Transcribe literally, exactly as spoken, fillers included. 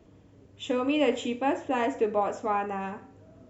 show me the cheapest flights to Botswana